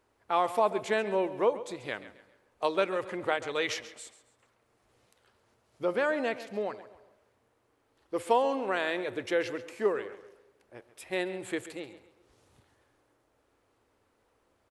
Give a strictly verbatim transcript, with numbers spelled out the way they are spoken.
our Father General wrote to him a letter of congratulations. The very next morning, the phone rang at the Jesuit Curia at ten fifteen.